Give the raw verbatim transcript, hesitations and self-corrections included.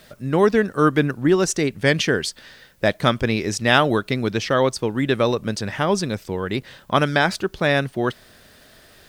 Northern Urban Real Estate Ventures. That company is now working with the Charlottesville Redevelopment and Housing Authority on a master plan for